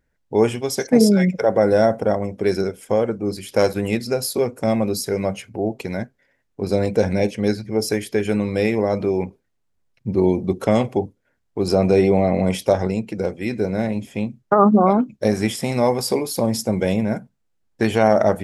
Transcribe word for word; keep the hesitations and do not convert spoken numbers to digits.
Hoje você consegue Sim, trabalhar para uma empresa fora dos Estados Unidos da sua cama, do seu notebook, né? Usando a internet, mesmo que você esteja no meio lá do, do, do campo, usando aí uma, uma Starlink da vida, né? Enfim, aham. existem novas soluções também, né? Você já